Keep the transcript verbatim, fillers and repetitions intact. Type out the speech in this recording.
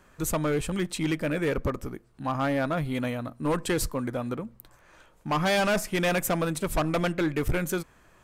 సమావేశంలో ఈ చీలిక అనేది ఏర్పడుతుంది. మహాయాన హీనయాన నోట్ చేసుకోండి ఇది అందరూ. మహాయాన హీనయానకు సంబంధించిన ఫండమెంటల్ డిఫరెన్సెస్